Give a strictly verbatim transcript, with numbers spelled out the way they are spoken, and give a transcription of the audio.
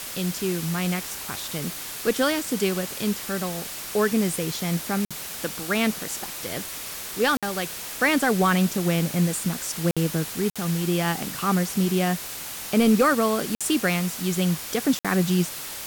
into my next question, which really has to do with internal organization from the brand perspective. We all know, like, brands are wanting to win in this next wave of retail media and commerce media. And in your role, you see brands using different strategies